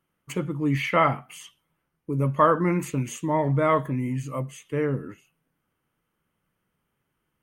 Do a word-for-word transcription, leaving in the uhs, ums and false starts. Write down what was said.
typically shops, with apartments and small balconies upstairs.